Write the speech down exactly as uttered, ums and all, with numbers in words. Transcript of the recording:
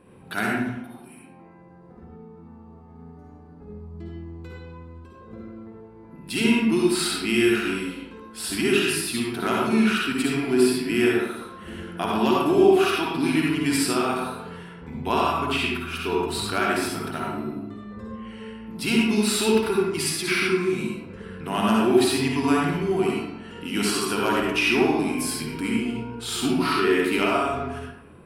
kind कोई। День был свежий, свежестью травы, что тянулась вверх, облаков, что плыли в небесах, бабочек, что опускались на траву. День был соткан из тишины, но она вовсе не была немой. Ее создавали пчелы и цветы, суши и океан,